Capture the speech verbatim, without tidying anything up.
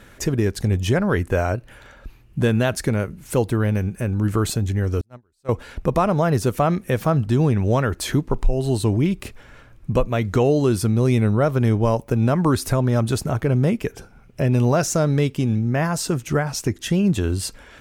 activity that's going to generate that, then that's going to filter in and, and reverse engineer those numbers. So, but bottom line is if I'm, if I'm doing one or two proposals a week, but my goal is a million in revenue, well, the numbers tell me I'm just not going to make it. And unless I'm making massive, drastic changes,